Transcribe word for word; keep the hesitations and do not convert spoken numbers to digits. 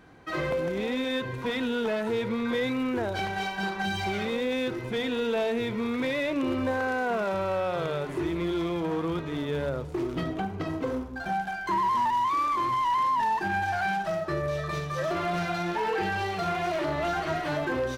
يطفي اللهب منا يطفي اللهب منا زين الورود يا فل